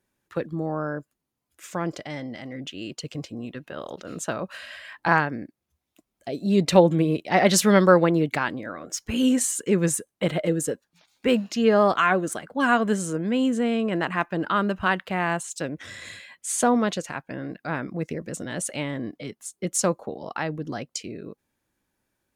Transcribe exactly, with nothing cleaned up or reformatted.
put more front end energy to continue to build. And so um, you told me, I, I just remember when you had gotten your own space, it was, it, it was a big deal. I was like, wow, this is amazing. And that happened on the podcast, and so much has happened um, with your business, and it's, it's so cool. I would like to